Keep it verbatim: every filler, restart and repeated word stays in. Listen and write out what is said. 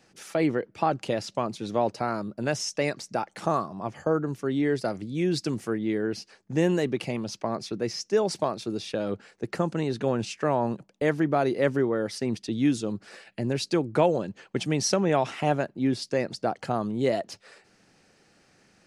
favorite podcast sponsors of all time, and that's stamps dot com. I've heard them for years. I've used them for years. Then they became a sponsor. They still sponsor the show. The company is going strong. Everybody everywhere seems to use them, and they're still going, which means some of y'all haven't used stamps dot com yet.